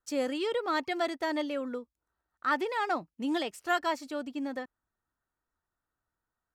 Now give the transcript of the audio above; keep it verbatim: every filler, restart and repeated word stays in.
ചെറിയൊരു മാറ്റം വരുത്താനല്ലേ ഉള്ളൂ; അതിനാണോ നിങ്ങൾ എക്സ്ട്രാ കാശ് ചോദിക്കുന്നത്?